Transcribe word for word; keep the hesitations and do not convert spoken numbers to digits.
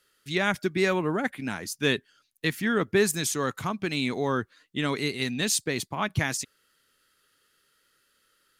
You have to be able to recognize that if you're a business or a company or, you know, in, in this space, podcasting,